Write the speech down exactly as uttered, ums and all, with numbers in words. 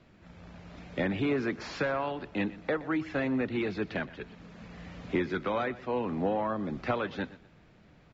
And he has excelled in everything that he has attempted. He is a delightful and warm, intelligent